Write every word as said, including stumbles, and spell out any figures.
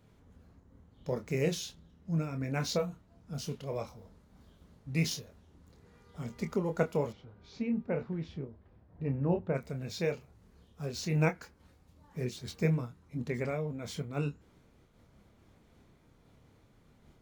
porque es una amenaza a su trabajo. Dice, artículo catorce, sin perjuicio de no pertenecer al S I N A C, el Sistema Integrado Nacional